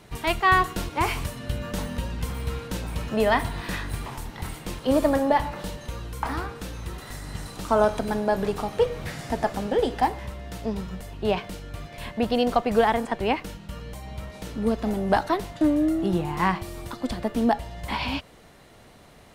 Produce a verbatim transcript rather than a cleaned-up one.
Hai Kak. Eh, Bila, ini teman Mbak. Ah, kalau teman Mbak beli kopi, tetap membeli kan? Hmm, iya. Bikinin kopi gula aren satu ya. Buat temen Mbak kan? Hmm. Iya. Aku catat nih Mbak. Eh,